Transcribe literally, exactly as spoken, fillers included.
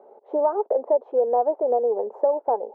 She laughed and said she had never seen anyone so funny.